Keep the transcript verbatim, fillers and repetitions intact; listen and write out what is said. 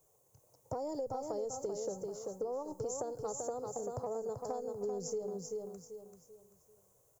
Paya Lebar Fire Station, Lorong Pisang Asam and Peranakan Museum.